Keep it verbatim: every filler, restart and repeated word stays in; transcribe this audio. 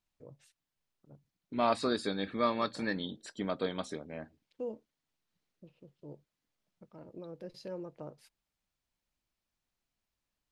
ます。まあそうですよね。不安は常につきまといますよね。そう、そうそうそう。だから、まあ私はまた